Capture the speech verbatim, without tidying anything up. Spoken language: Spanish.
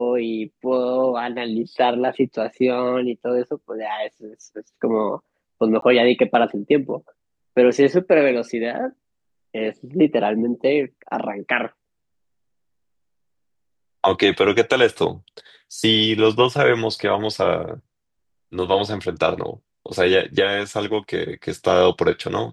y puedo analizar la situación y todo eso, pues ya es, es, es como, pues mejor ya di que paras el tiempo. Pero si es super velocidad, es literalmente arrancar. Ok, pero ¿qué tal esto? Si los dos sabemos que vamos a, nos vamos a enfrentar, ¿no? O sea, ya, ya es algo que, que está dado por hecho, ¿no?